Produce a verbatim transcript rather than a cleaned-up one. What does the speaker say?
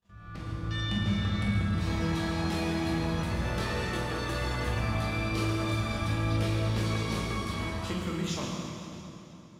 Klingt für mich schon